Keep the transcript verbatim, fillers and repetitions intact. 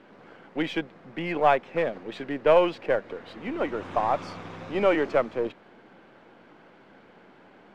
We should be like him. We should be those characters. You know your thoughts. You know your temptation.